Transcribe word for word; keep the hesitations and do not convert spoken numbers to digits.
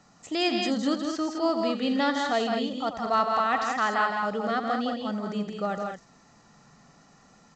यसले जुजुत्सुको विभिन्न शैली अथवा पाठशालाहरूमा पनि अनुदित गर्छ।